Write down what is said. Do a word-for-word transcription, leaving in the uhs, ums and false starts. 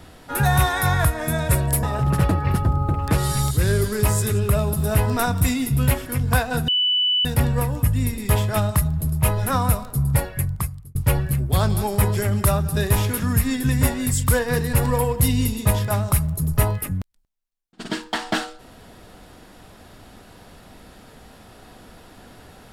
Where is the love that my people should have in Rhodesia? No. One more germ that they should really spread in Rhodesia.